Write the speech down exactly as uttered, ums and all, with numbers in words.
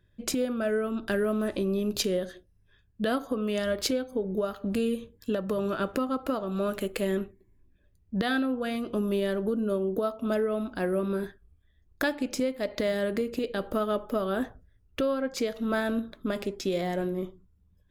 tye ma rom aroma i nyim cik dok omyero cik ogwokgi labongo apokapoka mo keken. Dano weng omyero gunong gwok ma rom aroma. Ka kitye ka terogi ki apokapoka, turo cik man ma kityeroni.